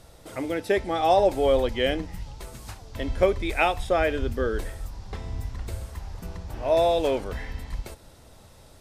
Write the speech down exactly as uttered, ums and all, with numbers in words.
I'm going to take my olive oil again and coat the outside of the bird all over.